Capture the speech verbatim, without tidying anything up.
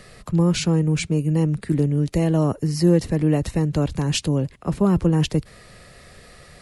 Ma sajnos még nem különült el a zöld felület fenntartástól. A faápolást egy